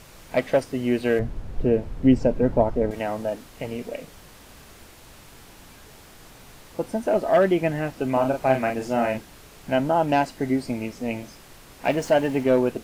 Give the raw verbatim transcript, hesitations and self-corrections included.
I trust the user to reset their clock every now and then anyway. But since I was already going to have to modify my design, and I'm not mass producing these things, I decided to go with a